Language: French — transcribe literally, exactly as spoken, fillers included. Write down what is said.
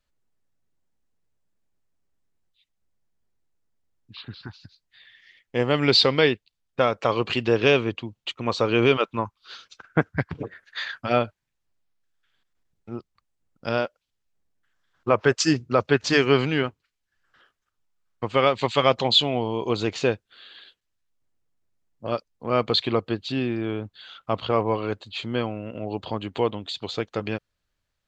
Et même le sommeil, t'as, t'as repris des rêves et tout. Tu commences à rêver maintenant. Ah, euh, l'appétit, l'appétit est revenu, hein. Faut faire, faut faire attention aux, aux excès. Ouais, ouais, parce que l'appétit, euh, après avoir arrêté de fumer, on, on reprend du poids. Donc c'est pour ça que t'as bien.